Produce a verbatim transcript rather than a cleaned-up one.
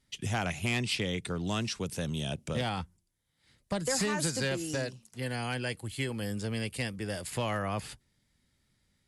had a handshake or lunch with them yet, but yeah. But it there seems as if be. that, you know, I like humans. I mean, they can't be that far off.